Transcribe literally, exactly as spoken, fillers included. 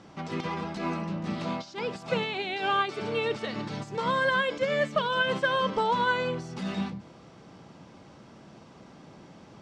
Shakespeare, Isaac Newton, small ideas for little boys.